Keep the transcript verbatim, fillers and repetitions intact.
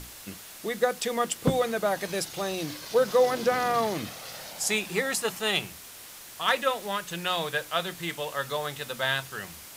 We've got too much poo in the back of this plane. We're going down. See, here's the thing. I don't want to know that other people are going to the bathroom.